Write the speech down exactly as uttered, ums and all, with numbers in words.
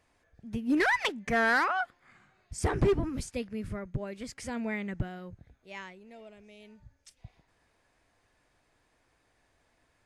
You know I'm a girl? Some people mistake me for a boy just because I'm wearing a bow. Yeah, you know what I mean.